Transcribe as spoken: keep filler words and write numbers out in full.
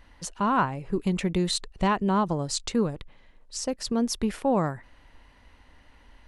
was I who introduced that novelist to it six months before.